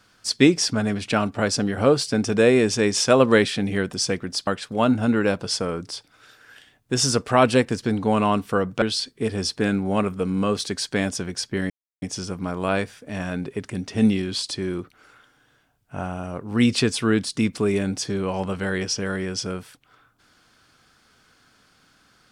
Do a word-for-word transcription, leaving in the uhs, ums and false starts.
Speaks. My name is John Price. I'm your host, and today is a celebration here at the Sacred Sparks, one hundred episodes. This is a project that's been going on for about years. It has been one of the most expansive experiences of my life, and it continues to uh, reach its roots deeply into all the various areas of